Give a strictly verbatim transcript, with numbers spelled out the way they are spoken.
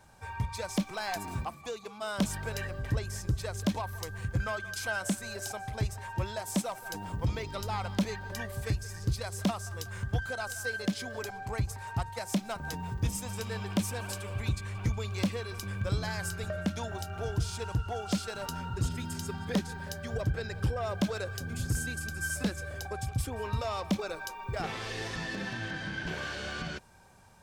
You just blast. I feel your mind spinning in place and just buffering. And all you try and see is some place with less suffering. Or make a lot of big blue faces just hustling. What could I say that you would embrace? I guess nothing. This isn't an attempt to reach you and your hitters. The last thing you do is bullshit a bullshitter. The streets is a bitch. You up in the club with her. You should cease and desist. But you too in love with her. Yeah.